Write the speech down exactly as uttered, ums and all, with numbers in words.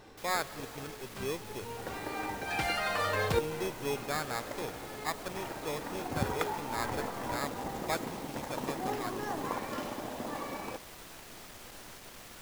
पाक विभिन्न उद्योग थे। हिंदू योगदान आपको अपने चौथे सर्वोच्च नागरिक इनाम पद्म श्री का सम्मान